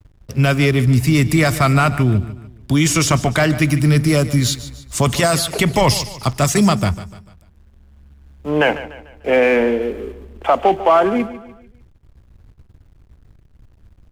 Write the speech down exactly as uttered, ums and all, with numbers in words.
Να διερευνηθεί η αιτία θανάτου που ίσως αποκάλυπτε και την αιτία της φωτιάς και πώς, από τα θύματα. Ναι. Ε, θα πω πάλι